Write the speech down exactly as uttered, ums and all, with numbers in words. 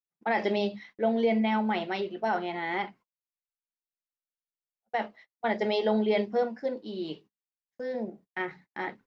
มันอาจจะมีโรงเรียนแนวใหม่มาอีกหรือเปล่าไงนะแบบมันอาจจะมีโรงเรียนเพิ่มขึ้นอีก ซึ่งอ่ะอ่ะ